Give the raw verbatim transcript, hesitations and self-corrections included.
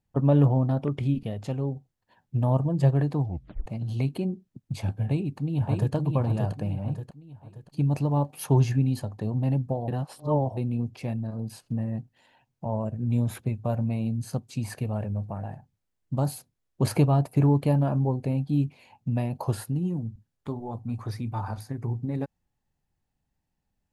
Normal होना तो ठीक है, चलो नॉर्मल झगड़े तो होते हैं, लेकिन झगड़े इतनी हद तक बढ़ जाते हैं कि मतलब आप सोच भी नहीं सकते हो। मैंने बहुत सारे न्यूज़ चैनल्स में और न्यूज़पेपर में इन सब चीज़ के बारे में पढ़ा है। बस उसके बाद फिर वो क्या नाम बोलते हैं कि मैं खुश नहीं हूँ, तो वो अपनी खुशी बाहर से ढूंढने